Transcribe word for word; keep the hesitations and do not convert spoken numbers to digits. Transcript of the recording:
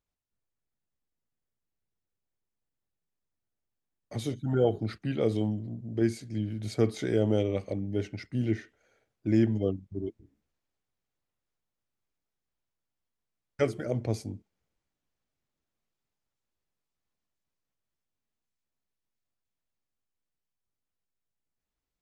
Achso, ich will mir auch ein Spiel, also basically, das hört sich eher mehr danach an, welchen Spiel ich leben wollen würde. Kannst mir anpassen.